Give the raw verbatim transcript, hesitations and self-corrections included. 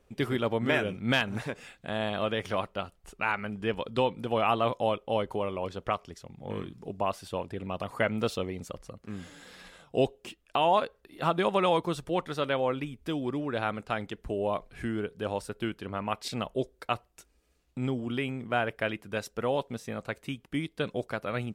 Inte skylla på muren, men, men eh, och det är klart att nej, men det, var, de, det var ju alla A I K-lag så platt liksom, och, mm. och Bassi sa till och med att han skämdes över insatsen. Mm. Och ja, hade jag varit A I K-supporter så hade jag varit lite orolig här med tanke på hur det har sett ut i de här matcherna och att Norling verkar lite desperat med sina taktikbyten och att han